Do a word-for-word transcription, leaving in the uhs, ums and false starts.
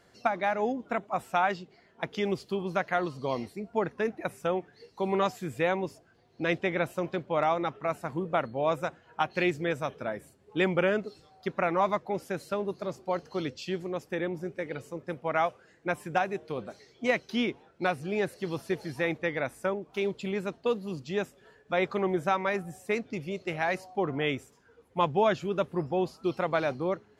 Pagar outra passagem aqui nos tubos da Carlos Gomes. Importante ação, como nós fizemos na integração temporal na Praça Rui Barbosa há três meses atrás. Lembrando que para a nova concessão do transporte coletivo nós teremos integração temporal na cidade toda. E aqui, nas linhas que você fizer a integração, quem utiliza todos os dias vai economizar mais de cento e vinte reais por mês. Uma boa ajuda para o bolso do trabalhador